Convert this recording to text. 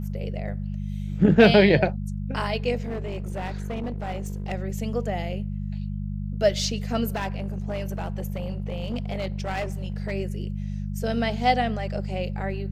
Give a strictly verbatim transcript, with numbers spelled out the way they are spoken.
stay there. Oh, yeah. I give her the exact same advice every single day, but she comes back and complains about the same thing, and it drives me crazy. So in my head, I'm like, okay, are you